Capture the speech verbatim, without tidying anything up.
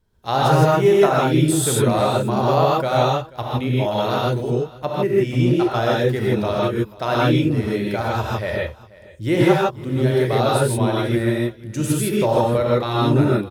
आज़ादी तालीम से मुराद माँ बाप का अपनी औलाद को अपने दीनी अक़ायद के मुताबिक तालीम देने का हक है। ये हक दुनिया के बाज़ ममालिक में जुज़वी तौर पर कानूनन